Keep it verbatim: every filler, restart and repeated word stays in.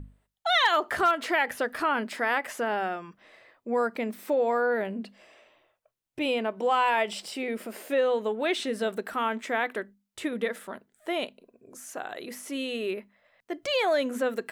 Well, contracts are contracts. Um, working for and being obliged to fulfill the wishes of the contract are two different things. Uh, you see, the dealings of the